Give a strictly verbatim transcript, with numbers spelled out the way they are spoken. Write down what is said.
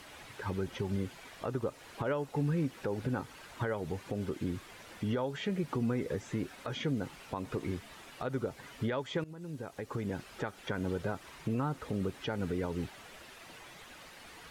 ꯊꯥꯕꯜ ꯆꯣꯡꯉꯤ ꯑꯗꯨꯒ ꯍꯔꯥꯎ ꯀꯨꯝꯍꯩ ꯇꯧꯗꯨꯅ ꯍꯔꯥꯎꯕ ꯐꯣꯡꯗꯣꯛꯏ꯫ ꯌꯥꯎꯁꯪꯒꯤ ꯀꯨꯝꯍꯩ ꯑꯁꯤ ꯑꯁꯨꯝꯅ ꯄꯥꯡꯊꯣꯛꯏ ꯑꯗꯨꯒ ꯌꯥꯎꯁꯪ ꯃꯅꯨꯡꯗ ꯑꯩꯈꯣꯏꯅ ꯆꯥꯛ ꯆꯥꯅꯕꯗ ꯉꯥ ꯊꯣꯡꯕ ꯆꯥꯅꯕ ꯌꯥꯎꯏ꯫